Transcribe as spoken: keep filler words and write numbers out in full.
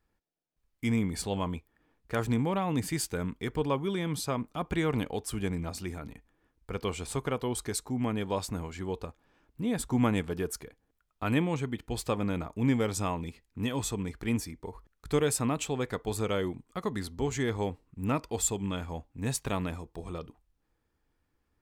Inými slovami, každý morálny systém je podľa Williamsa a priorne odsúdený na zlyhanie, pretože sokratovské skúmanie vlastného života nie je skúmanie vedecké a nemôže byť postavené na univerzálnych, neosobných princípoch, ktoré sa na človeka pozerajú akoby z Božieho, nadosobného, nestranného pohľadu.